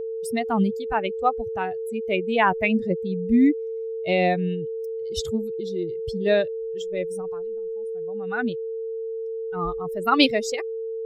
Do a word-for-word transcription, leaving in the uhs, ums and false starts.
se mettre en équipe avec toi pour t'aider à atteindre tes buts. Euh, je trouve, je, puis là, je vais vous en parler dans le fond, c'est un bon moment, mais en, en faisant mes recherches,